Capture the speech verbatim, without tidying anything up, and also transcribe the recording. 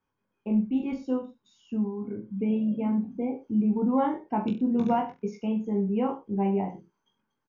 Empire Surveillance liburuan kapitulu bat eskaintzen dio gaiari.